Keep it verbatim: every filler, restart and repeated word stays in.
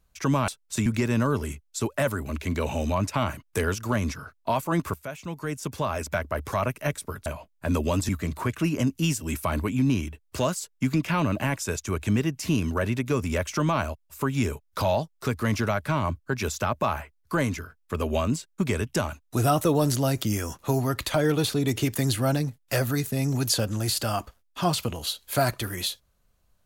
Miles, so you get in early so everyone can go home on time. There's Grainger, offering professional-grade supplies backed by product experts and the ones you can quickly and easily find what you need. Plus, you can count on access to a committed team ready to go the extra mile for you. Call, click Grainger dot com, or just stop by. Grainger, for the ones who get it done. Without the ones like you, who work tirelessly to keep things running, everything would suddenly stop. Hospitals, factories,